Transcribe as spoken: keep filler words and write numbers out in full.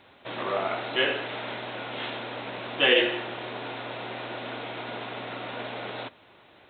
Alright, sit. Stay.